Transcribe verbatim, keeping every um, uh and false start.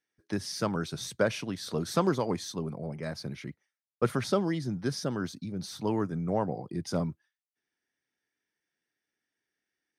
this summer is especially slow. Summer's always slow in the oil and gas industry, but for some reason, this summer is even slower than normal. It's um